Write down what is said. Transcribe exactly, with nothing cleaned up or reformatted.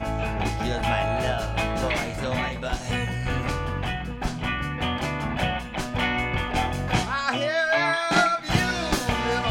Just my love boy, so I buy. I hear